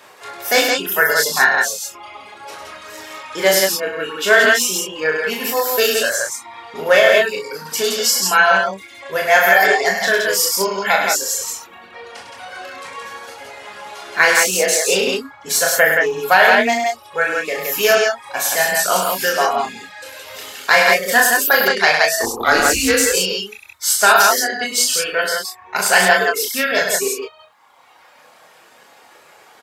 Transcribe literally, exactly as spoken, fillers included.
Thank you for this time. It has been a great journey seeing your beautiful faces, wearing a contagious smile whenever I enter the school premises. I C S A is a friendly environment where you can feel a sense of belonging. I can testify the kindness of I C S A staffs and administrators as I have experienced it.